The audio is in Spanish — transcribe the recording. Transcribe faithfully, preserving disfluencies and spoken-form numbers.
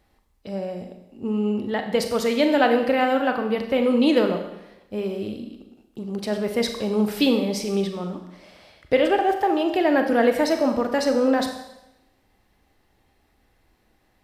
Eh, la, desposeyéndola de un creador la convierte en un ídolo eh, y muchas veces en un fin en sí mismo, ¿no? Pero es verdad también que la naturaleza se comporta según unas